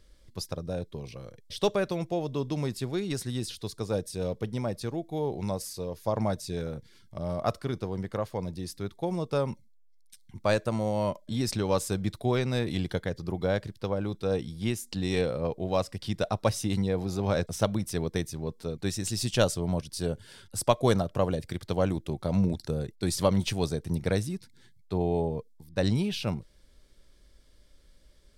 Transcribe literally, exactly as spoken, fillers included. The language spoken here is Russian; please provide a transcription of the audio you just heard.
пострадаю тоже. Что по этому поводу думаете вы? Если есть что сказать, поднимайте руку. У нас в формате открытого микрофона действует комната. Поэтому есть ли у вас биткоины или какая-то другая криптовалюта, есть ли у вас какие-то опасения вызывают события вот эти вот, то есть если сейчас вы можете спокойно отправлять криптовалюту кому-то, то есть вам ничего за это не грозит, то в дальнейшем